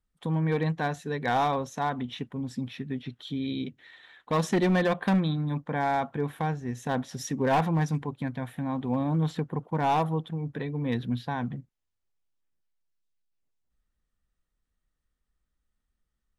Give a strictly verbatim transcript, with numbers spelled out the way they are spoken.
tu não me orientasse legal, sabe? Tipo, no sentido de que qual seria o melhor caminho para para eu fazer, sabe? Se eu segurava mais um pouquinho até o final do ano ou se eu procurava outro emprego mesmo, sabe?